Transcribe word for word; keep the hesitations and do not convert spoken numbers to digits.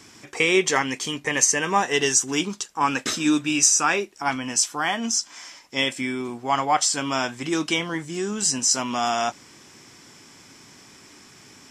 page. I'm the Kingpin of Cinema. It is linked on the Q B site. I'm in his friends. And if you want to watch some uh, video game reviews and some uh,